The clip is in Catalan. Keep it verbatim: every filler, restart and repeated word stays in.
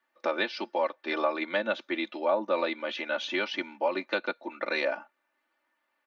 vertader suport i l'aliment espiritual de la imaginació simbòlica que conrea.